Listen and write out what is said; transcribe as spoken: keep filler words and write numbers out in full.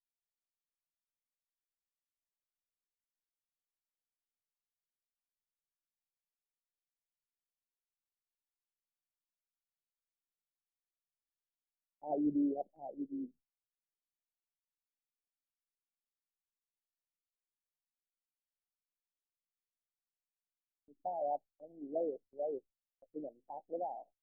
อาร์ อี ดี ครับ อาร์ อี ดี ใช่ครับต้องมีเลขเลขคือเหมือนพักหรือเปล่า